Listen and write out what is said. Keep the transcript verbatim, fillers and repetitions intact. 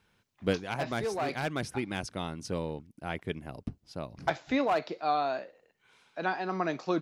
But I had I my sleep, like, I had my sleep mask on, so I couldn't help. So I feel like, uh, and I and I'm going to include